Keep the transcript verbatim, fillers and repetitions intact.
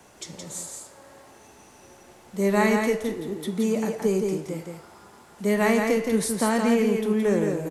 They write it to be updated. They write it to study and to learn.